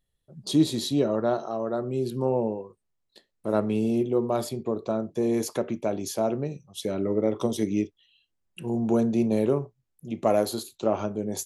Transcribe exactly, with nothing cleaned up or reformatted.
Sí, sí, sí, ahora, ahora mismo para mí lo más importante es capitalizarme, o sea, lograr conseguir un buen dinero y para eso estoy trabajando en